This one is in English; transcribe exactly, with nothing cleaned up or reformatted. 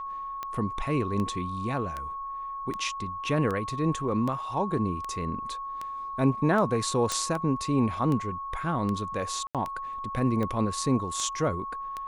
from pale into yellow, which degenerated into a mahogany tint, and now they saw seventeen hundred pounds of their stock, depending upon a single stroke,